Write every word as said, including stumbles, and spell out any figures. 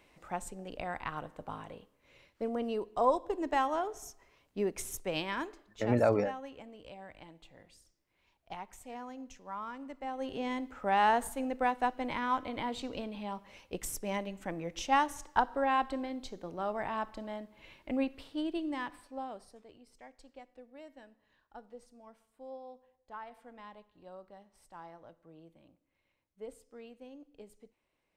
pressing the air out of the body. Then when you open the bellows, you expand, chest to belly, and the air enters. Exhaling, drawing the belly in, pressing the breath up and out, and as you inhale, expanding from your chest, upper abdomen to the lower abdomen, and repeating that flow so that you start to get the rhythm of this more full diaphragmatic yoga style of breathing. This breathing is